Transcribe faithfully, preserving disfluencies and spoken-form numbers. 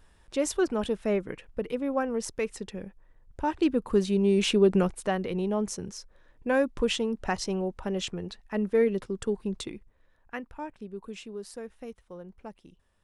Jess was not a favourite, but everyone respected her, partly because you knew she would not stand any nonsense, no pushing, patting or punishment, and very little talking to, and partly because she was so faithful and plucky.